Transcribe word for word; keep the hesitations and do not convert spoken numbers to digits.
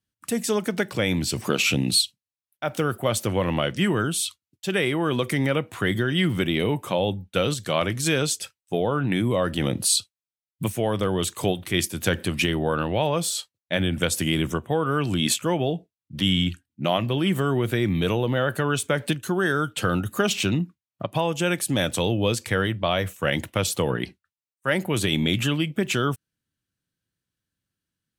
takes a look at the claims of Christians. At the request of one of my viewers, today we're looking at a PragerU video called Does God Exist? Four New Arguments. Before there was cold case detective J. Warner Wallace and investigative reporter Lee Strobel, the non-believer with a middle America respected career turned Christian, apologetics mantle was carried by Frank Pastore. Frank was a major league pitcher